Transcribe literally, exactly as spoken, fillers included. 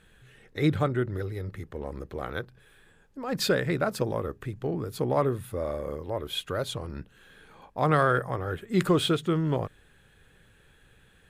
eight hundred million people on the planet. You might say, hey, that's a lot of people. That's a lot of uh, a lot of stress on on our on our ecosystem.